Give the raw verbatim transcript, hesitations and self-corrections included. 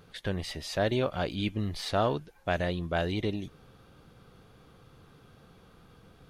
Esto necesario a Ibn Saud para invadir el